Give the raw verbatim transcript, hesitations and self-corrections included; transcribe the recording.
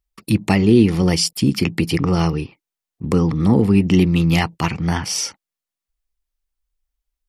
и полей властитель пятиглавый, был новый для меня Парнас.